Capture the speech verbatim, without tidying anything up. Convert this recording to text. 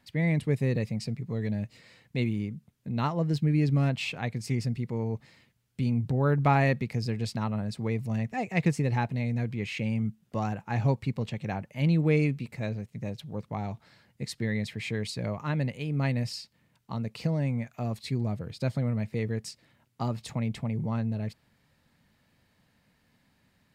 experience with it. I think some people are going to maybe not love this movie as much. I could see some people being bored by it because they're just not on its wavelength. I, I could see that happening, and that would be a shame, but I hope people check it out anyway because I think that's a worthwhile experience for sure. So I'm an A minus on The Killing of Two Lovers. Definitely one of my favorites of twenty twenty-one that I've